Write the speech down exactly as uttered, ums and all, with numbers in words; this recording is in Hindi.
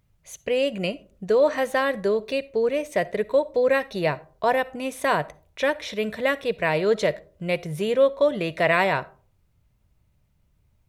स्प्रेग ने दो हजार दो के पूरे सत्र को पूरा किया और अपने साथ ट्रक श्रृंखला के प्रायोजक नेटज़ीरो को लेकर आया।